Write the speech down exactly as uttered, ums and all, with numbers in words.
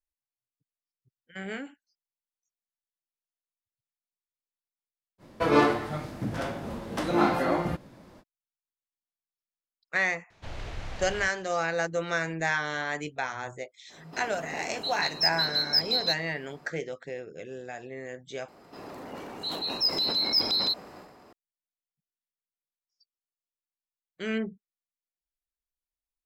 Mhm. Cosa manca? Eh, tornando alla domanda di base. Allora, e guarda, io Daniele non credo che la- l'energia... Mm,